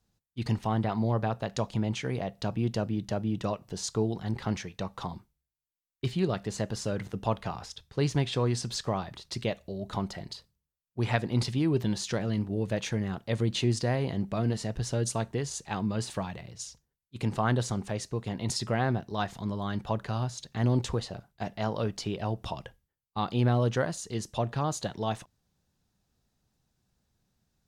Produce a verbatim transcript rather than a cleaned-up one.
You can find out more about that documentary at w w w dot the school and country dot com. If you like this episode of the podcast, please make sure you're subscribed to get all content. We have an interview with an Australian war veteran out every Tuesday and bonus episodes like this out most Fridays. You can find us on Facebook and Instagram at Life on the Line Podcast and on Twitter at L O T L Pod. Our email address is podcast at life